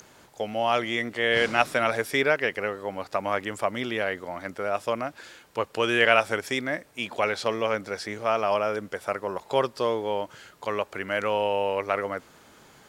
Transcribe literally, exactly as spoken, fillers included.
como alguien que nace en Algeciras, que creo que como estamos aquí en familia y con gente de la zona, pues puede llegar a hacer cine, y cuáles son los entresijos a la hora de empezar con los cortos o con los primeros largometrajes.